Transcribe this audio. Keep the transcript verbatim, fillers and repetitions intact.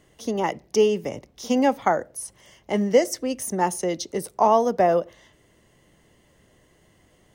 looking at David, King of Hearts, and this week's message is all about